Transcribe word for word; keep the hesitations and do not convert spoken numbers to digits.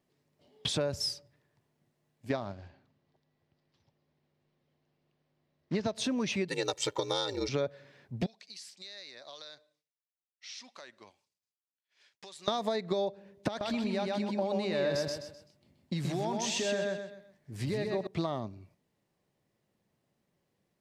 przez wiarę. Nie zatrzymuj się jedynie na przekonaniu, że Bóg istnieje, ale szukaj Go. Poznawaj Go takim, takim jakim, jakim On jest i włącz się w Jego plan.